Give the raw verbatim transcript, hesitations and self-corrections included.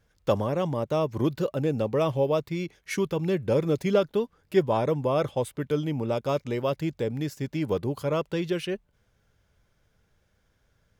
તમારા માતા વૃદ્ધ અને નબળાં હોવાથી, શું તમને ડર નથી લાગતો કે વારંવાર હોસ્પિટલની મુલાકાત લેવાથી તેમની સ્થિતિ વધુ ખરાબ થઈ જશે?